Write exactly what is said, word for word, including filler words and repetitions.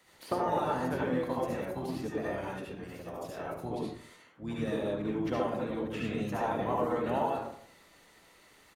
Someone like Antonio Conte, of course he's a better manager than Mikel Arteta. Of course, we, uh, we all jump at the opportunity to have him. I wrote an art